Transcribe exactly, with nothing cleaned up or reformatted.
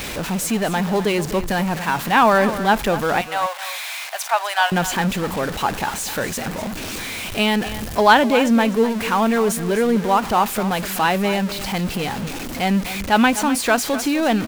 If I see that my whole day is booked and I have half an hour left over, I know that's probably not enough time to record a podcast, for example. And a lot of days my Google Calendar was literally blocked off from like five a.m. to ten p.m. And that might sound stressful to you, and